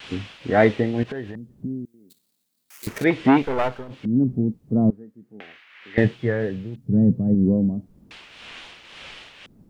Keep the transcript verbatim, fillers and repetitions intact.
E aí tem muita gente que, que critica lá a Campina por trazer, tipo, gente que é do trap aí, igual, mano.